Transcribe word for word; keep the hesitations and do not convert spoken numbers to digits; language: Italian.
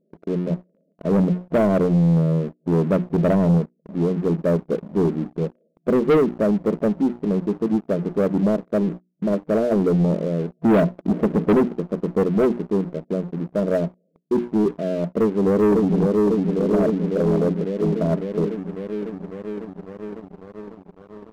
con I Am Staring, suo vecchio brano di Angel Bat dodici. Presenza importantissima in questo disco anche quella di Marshall, Marshall Allen, eh, sia il sottofonista che è stato per molto tempo a fianco di Sun Ra e che ha preso le reti, le reti, le reti, le reti, le reti,